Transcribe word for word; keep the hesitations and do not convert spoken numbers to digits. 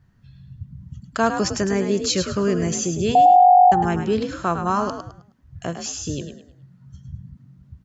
Как установить чехлы на сиденья на автомобиль Haval эф си?